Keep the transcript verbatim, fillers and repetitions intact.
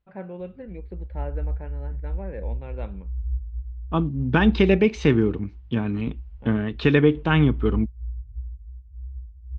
Makarna olabilir mi? Yoksa bu taze makarnalar falan var ya onlardan mı? Abi ben kelebek seviyorum. Yani e, kelebekten yapıyorum.